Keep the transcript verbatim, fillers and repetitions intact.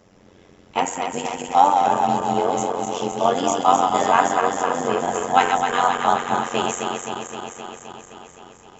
As with all her videos, she polished off the last person with a swipe out of her face.